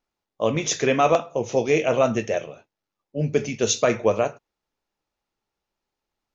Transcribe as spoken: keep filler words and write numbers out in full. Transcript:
Al mig cremava el foguer arran de terra, un petit espai quadrat.